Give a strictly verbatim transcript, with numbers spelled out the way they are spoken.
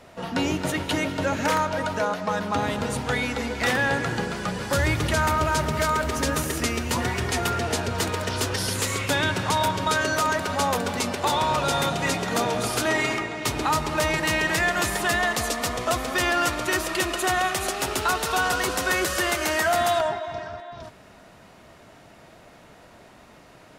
Need to kick the habit that my mind is breathing in. Break out, I've got to see. Spent all my life holding all of it closely. I played it innocent, a feel of discontent. I'm finally facing it all.